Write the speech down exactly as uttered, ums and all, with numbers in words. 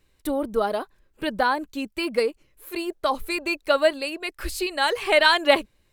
store ਦੁਆਰਾ ਪ੍ਰਦਾਨ ਕੀਤੇ ਗਏ ਫ੍ਰੀ ਤੋਹਫ਼ੇ ਦੇ ਕਵਰ ਲਈ ਮੈਂ ਖ਼ੁਸ਼ੀ ਨਾਲ ਹੈਰਾਨ ਰਹਿ